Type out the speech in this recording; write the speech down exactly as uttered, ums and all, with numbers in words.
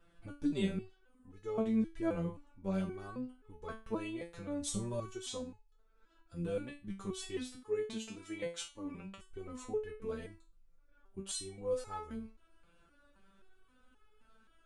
An opinion regarding the piano by a man who by playing it can earn so large a sum, and earn it because he is the greatest living exponent of pianoforte playing, would seem worth having.